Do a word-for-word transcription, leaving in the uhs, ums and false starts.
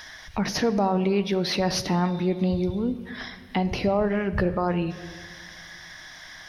Arthur Bowley, Josiah Stamp Bunyewell, and Theodore Gregory.